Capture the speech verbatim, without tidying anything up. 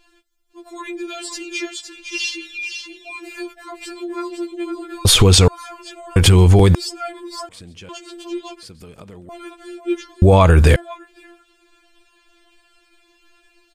According to those teachers, she would have come to the world with no one else was a to avoid the injustice of the other water there.